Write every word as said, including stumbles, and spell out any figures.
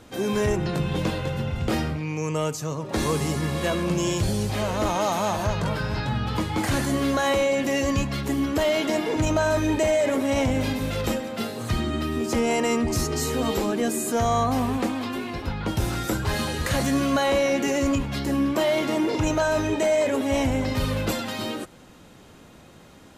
꿈은 무너져 버린답니다. 가든 말든 있든 말든 네 맘대로 해. 이제는 지쳐버렸어. 가든 말든 있든 말든 네 맘대로 해.